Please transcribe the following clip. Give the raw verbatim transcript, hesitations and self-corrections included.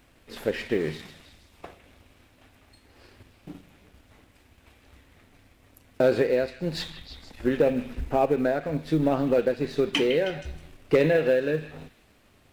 verstößt. Also erstens, ich will da ein paar Bemerkungen zu machen, weil das ist so der generelle